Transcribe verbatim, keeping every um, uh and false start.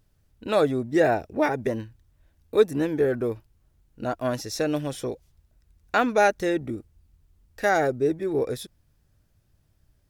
na ɔyɛ obi a wɔabɛn. Odi ne mber do, na ɔnhyehyɛ ne ho so. Amber Alta Edu kaa beebi wɔ esu